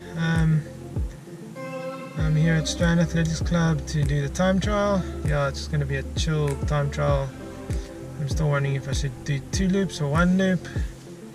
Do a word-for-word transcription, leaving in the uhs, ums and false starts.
Um, I'm here at Strand Athletics Club to do the time trial. Yeah, it's going to be a chill time trial. I'm still wondering if I should do two loops or one loop.